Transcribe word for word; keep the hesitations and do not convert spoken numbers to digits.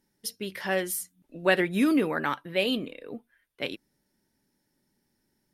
because whether you knew or not, they knew that you